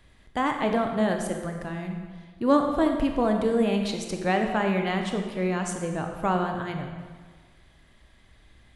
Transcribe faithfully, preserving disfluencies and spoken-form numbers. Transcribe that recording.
That I don't know, said Blenkiron. You won't find people unduly anxious to gratify your natural curiosity about Frau von Einem.